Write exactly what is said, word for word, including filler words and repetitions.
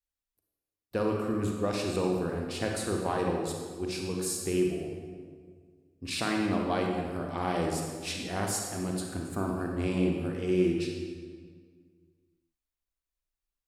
Delacruz rushes over and checks her vitals, which look stable. And shining a light in her eyes, she asks Emma to confirm her name, her age.